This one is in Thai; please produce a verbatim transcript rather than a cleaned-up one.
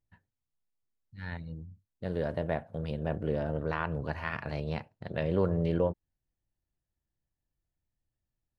ใช่จะเหลือแต่แบบผมเห็นแบบเหลือแบบร้านหมูกระทะอะไรเงี้ยแต่วัยรุ่นนี่รวม